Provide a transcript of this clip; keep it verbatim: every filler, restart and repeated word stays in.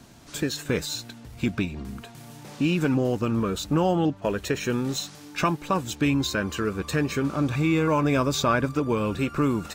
his fist, he beamed. Even more than most normal politicians, Trump loves being center of attention, and here on the other side of the world he proved